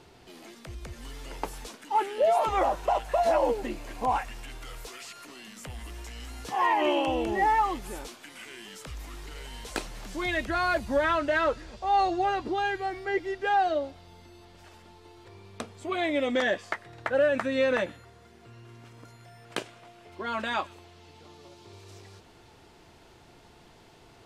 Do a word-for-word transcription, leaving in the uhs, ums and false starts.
Another healthy cut. Oh, he nails him. Swing a drive, ground out. Oh, what a play by Mickey Dell. Swing and a miss. That ends the inning. Ground out.